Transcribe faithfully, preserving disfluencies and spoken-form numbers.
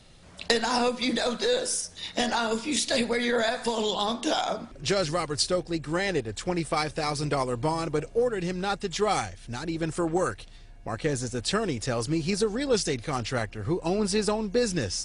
And I hope you know this, and I hope you stay where you're at for a long time. Judge Robert Stokely granted a twenty-five thousand dollar bond, but ordered him not to drive, not even for work. Marquez's attorney tells me he's a real estate contractor who owns his own business.